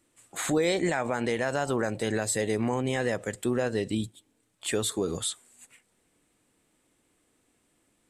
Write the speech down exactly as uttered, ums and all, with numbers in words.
Fue la abanderada durante la ceremonia de apertura de dichos Juegos.